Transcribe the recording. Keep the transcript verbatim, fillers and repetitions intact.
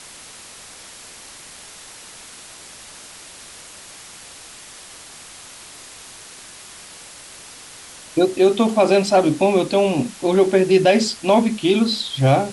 Eu, eu tô fazendo, sabe como? Eu tenho um, hoje eu perdi dez nove quilos já.